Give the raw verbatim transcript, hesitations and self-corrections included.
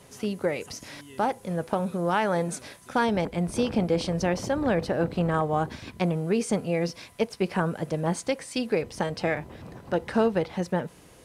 sea grapes. But in the Penghu Islands, climate and sea conditions are similar to Okinawa, and in recent years, it's become a domestic sea grape center. But COVID has meant